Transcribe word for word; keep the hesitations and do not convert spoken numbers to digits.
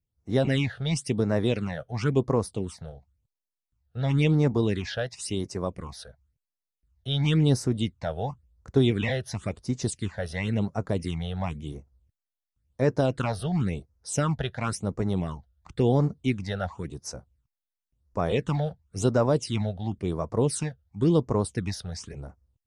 Я на их месте бы, наверное, уже бы просто уснул. Но не мне было решать все эти вопросы. И не мне судить того, кто является фактически хозяином Академии магии. Этот разумный сам прекрасно понимал, кто он и где находится. Поэтому задавать ему глупые вопросы было просто бессмысленно.